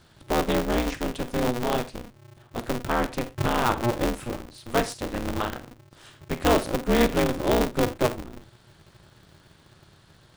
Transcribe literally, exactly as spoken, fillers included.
by the arrangement of the Almighty, a comparative power or influence vested in the man, because, agreeably with all good government,